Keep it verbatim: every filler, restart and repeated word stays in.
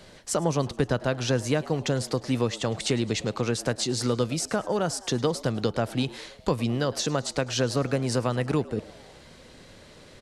Samorząd pyta także, z jaką częstotliwością chcielibyśmy korzystać z lodowiska oraz czy dostęp do tafli powinny otrzymać także zorganizowane grupy.